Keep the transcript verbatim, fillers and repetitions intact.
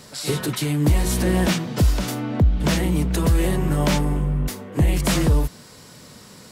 Je tu tím městem, není to jedno, nechci ho